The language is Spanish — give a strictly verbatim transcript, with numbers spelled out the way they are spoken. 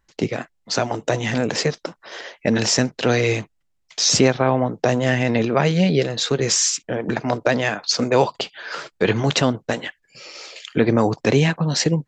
o sea, montañas en el desierto. En el centro es sierra o montañas en el valle y en el sur es, eh, las montañas son de bosque, pero es mucha montaña. Lo que me gustaría conocer un